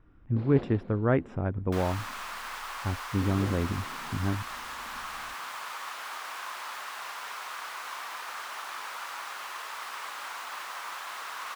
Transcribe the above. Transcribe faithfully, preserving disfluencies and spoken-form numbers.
"And which is the right side of the wall?" asked the young lady.